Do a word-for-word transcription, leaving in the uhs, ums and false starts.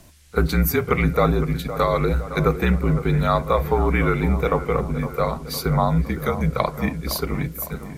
L'Agenzia per l'Italia Digitale è da tempo impegnata a favorire l'interoperabilità semantica di dati e servizi.